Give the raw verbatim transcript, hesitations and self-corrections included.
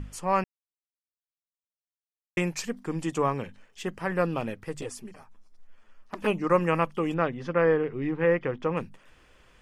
서한 출입 금지 조항을 십팔 년 만에 폐지했습니다. 한편 유럽연합도 이날 이스라엘 의회의 결정은